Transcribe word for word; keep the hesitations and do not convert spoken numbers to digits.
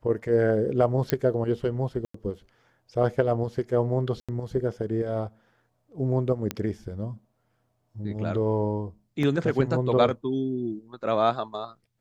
porque la música, como yo soy músico, pues sabes que la música, un mundo sin música sería un mundo muy triste, ¿no? Un Sí, claro. mundo, ¿Y dónde casi un frecuentas tocar mundo. tú? ¿Dónde trabajas más?